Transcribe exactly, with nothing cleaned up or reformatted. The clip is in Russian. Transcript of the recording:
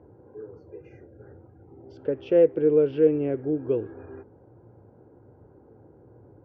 Скачай приложение Google.